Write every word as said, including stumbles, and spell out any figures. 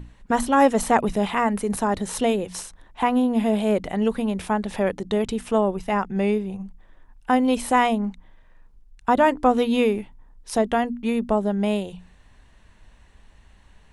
Maslova sat with her hands inside her sleeves, hanging her head and looking in front of her at the dirty floor without moving, only saying, "I don't bother you, so don't you bother me."